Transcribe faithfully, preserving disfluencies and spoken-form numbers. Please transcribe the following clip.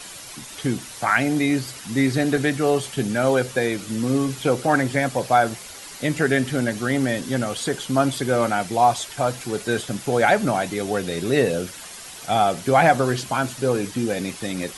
to find these these individuals, to know if they've moved. So for an example, if I've entered into an agreement, you know, six months ago and I've lost touch with this employee, I have no idea where they live. Uh, do I have a responsibility to do anything at